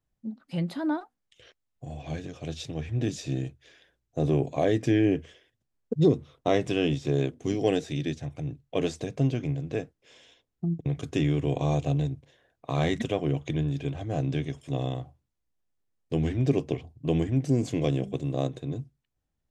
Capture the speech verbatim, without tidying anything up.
뭐 괜찮아? 어, 아이들 가르치는 거 힘들지. 나도 아이들 아이들을 이제 보육원에서 일을 잠깐 어렸을 때 했던 적이 있는데 응. 음, 그때 이후로 아 나는 아이들하고 엮이는 일은 하면 안 되겠구나. 너무 힘들었더라. 너무 힘든 순간이었거든 나한테는.